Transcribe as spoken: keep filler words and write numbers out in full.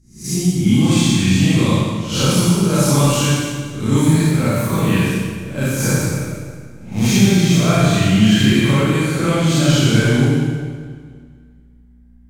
i miłości bliźniego, szacunku dla słabszych, równych praw kobiet, et cetera. Musimy dziś bardziej niż kiedykolwiek chronić naszych reguł,